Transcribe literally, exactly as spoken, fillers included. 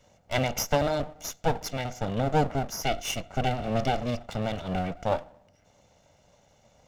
An external spokesman for Noble Group said she couldn't immediately comment on the report.